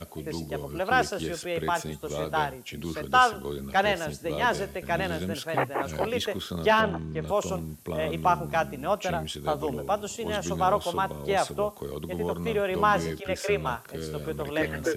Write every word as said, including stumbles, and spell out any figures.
και από πλευρά σας, η οποία υπάρχει στο σεντάρι της ΕΤΑΔ. Κανένας δεν νοιάζεται, κανένας δεν φαίνεται να ασχολείται. Και αν και εφόσον ε, υπάρχουν κάτι νεότερα, θα δούμε. Πάντως είναι ένα σοβαρό κομμάτι και αυτό, γιατί το κτίριο ρημάζει και είναι κρίμα, έτσι το οποίο το βλέπετε.